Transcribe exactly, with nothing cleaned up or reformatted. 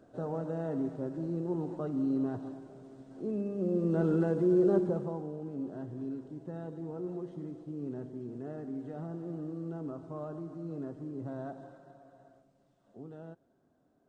وذلك دين القيمة إن الذين كفروا من أهل الكتاب والمشركين في نار جهنم خالدين فيها أولئك